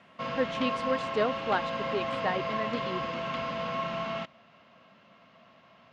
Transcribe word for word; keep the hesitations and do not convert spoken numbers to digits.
Her cheeks were still flushed with the excitement of the evening.